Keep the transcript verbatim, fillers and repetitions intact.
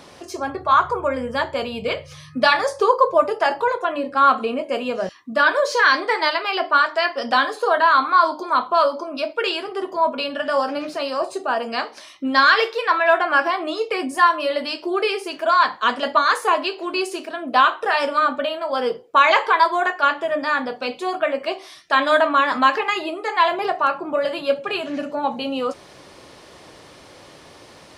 வந்து பார்க்கும் பொழுதுதான் தெரியுது தனுஷ் தூக்கு போட்டு தற்கொலை பண்ணிருக்கான் அப்படின்னு தெரிய வருது. தனுஷ அந்த நிலைமையில பார்த்த தனுஷோட அம்மாவுக்கும் அப்பாவுக்கும் எப்படி இருந்திருக்கும் அப்படின்றத ஒரு நிமிஷம் யோசிச்சு பாருங்க. நாளைக்கு நம்மளோட மகன் நீட் எக்ஸாம் எழுதி கூடிய சீக்கிரம் அதுல பாஸ் ஆகி கூடிய சீக்கிரம் டாக்டர் ஆயிடுவான் அப்படின்னு ஒரு பல கனவோட காத்திருந்த அந்த பெற்றோர்களுக்கு தன்னோட மகனை இந்த நிலைமையில பார்க்கும் பொழுது எப்படி இருந்திருக்கும் அப்படின்னு யோசி